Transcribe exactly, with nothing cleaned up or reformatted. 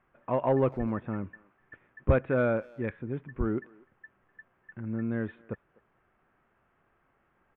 I'll, I'll look one more time. But, uh, yeah, so there's the Brute. And then there's the